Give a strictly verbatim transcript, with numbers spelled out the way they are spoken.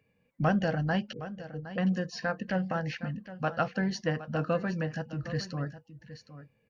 Bandaranaike ended capital punishment, but after his death the government had been restored.